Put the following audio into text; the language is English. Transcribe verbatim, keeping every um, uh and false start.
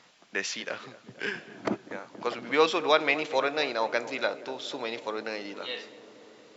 That's it lah. Yeah, because we also don't want many foreigner in our country lah. Too so many foreigner already lah.